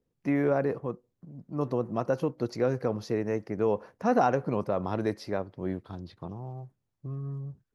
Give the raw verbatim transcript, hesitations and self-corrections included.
っていうあれほのとまたちょっと違うかもしれないけど、ただ歩くのとはまるで違うという感じかな。うん。